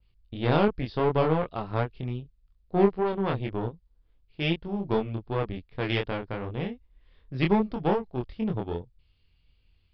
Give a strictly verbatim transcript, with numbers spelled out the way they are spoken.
ইয়াৰ পিছৰ বাৰৰ আহাৰখিনি ক'ৰ পৰানো আহিব সেইটোও গম নোপোৱা ভিক্ষাৰী এটাৰ কাৰণে জীৱনটো বৰ কঠিন হ'ব।